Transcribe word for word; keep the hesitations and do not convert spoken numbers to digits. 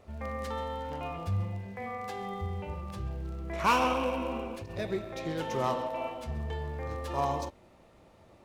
Count every teardrop that falls